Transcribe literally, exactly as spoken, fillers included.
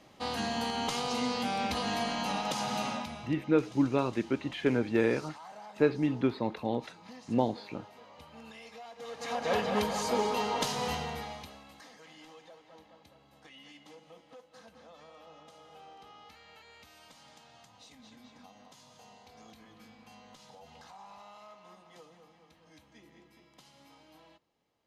dix-neuf boulevard des Petites Chenevières, seize mille deux cent trente, Mansle.